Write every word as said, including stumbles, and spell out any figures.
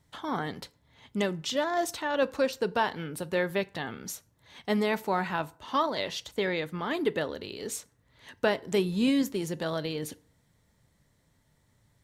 taunt know just how to push the buttons of their victims, and therefore have polished theory of mind abilities, but they use these abilities